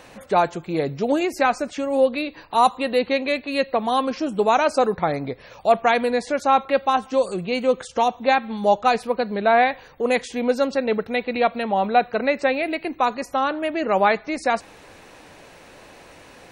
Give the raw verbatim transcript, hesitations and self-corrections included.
जा चुकी है। जो ही सियासत शुरू होगी आप ये देखेंगे कि ये तमाम इश्यूज दोबारा सर उठाएंगे और प्राइम मिनिस्टर साहब के पास जो ये जो स्टॉप गैप मौका इस वक्त मिला है, उन्हें एक्सट्रीमिज्म से निपटने के लिए अपने मामला करने चाहिए, लेकिन पाकिस्तान में भी रवायती सियासत